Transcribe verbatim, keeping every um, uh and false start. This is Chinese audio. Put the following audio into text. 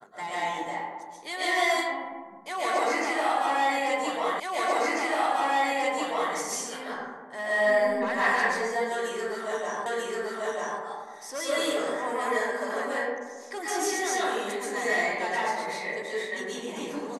单一的，因为因为我是这个奥莱那个地广，因为我是这个奥莱那个地广的西嘛，呃，马甲之间都离得特别远，都离得特别远了，所以有的时候人可能会更倾向于住在大城市，就是你比地图